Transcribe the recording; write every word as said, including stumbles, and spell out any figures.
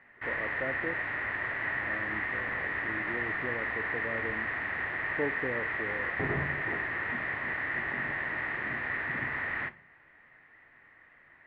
effective, and uh, we really feel like we're providing full care for